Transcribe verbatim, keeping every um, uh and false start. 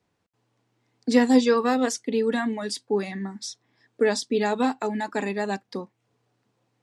Ja de jove va escriure molts poemes, però aspirava a una carrera d'actor.